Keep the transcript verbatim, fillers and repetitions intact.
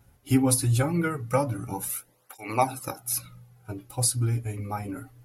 He was the younger brother of Phommathat and possibly a miner.